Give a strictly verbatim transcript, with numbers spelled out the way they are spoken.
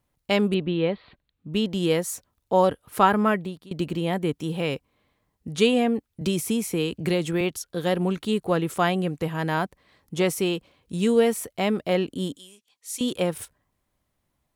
M B B S, B D S और pharma D की डिग्रियां देती है। जे एम डी सी से ग्रेजुएट्स गैर मुल्की क्वालिफ़ाइंग इम्तिहानात जैसे U S M L E ई सी एफ़